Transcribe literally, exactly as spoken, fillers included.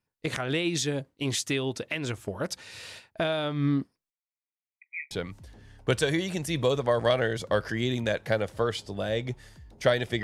Ik ga lezen in stilte enzovoort. Um, But so here you can see both of our runners are creating that kind of first leg, trying to figure